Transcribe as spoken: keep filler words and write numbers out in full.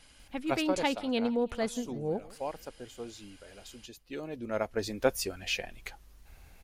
Have you been taking any more pleasant walks? La forza persuasiva e la suggestione di una rappresentazione scenica.